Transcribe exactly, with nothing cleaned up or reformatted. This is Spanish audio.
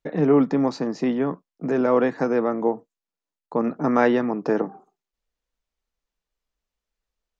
El último sencillo de La Oreja de Van Gogh con Amaia Montero.